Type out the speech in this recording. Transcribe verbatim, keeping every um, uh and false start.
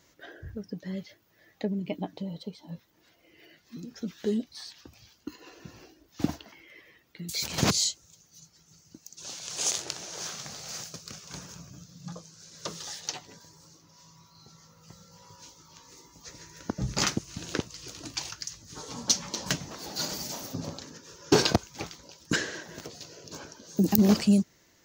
of the bed. Don't want to get that dirty, so look for boots. Going to get I'm looking